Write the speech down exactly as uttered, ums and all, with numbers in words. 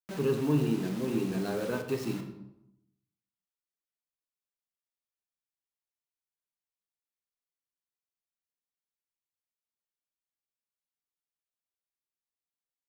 Pero es muy linda, muy linda, la verdad que sí.